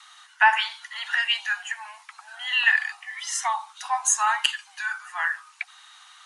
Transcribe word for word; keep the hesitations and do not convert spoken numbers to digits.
Paris, librairie de Dumont, mille huit cent trente-cinq, deux vol.